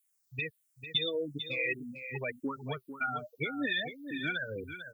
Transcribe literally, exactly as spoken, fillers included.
this, this, and like, what, what, what, what,